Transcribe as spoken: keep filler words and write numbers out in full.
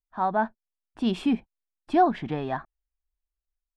好吧，继续，就是这样。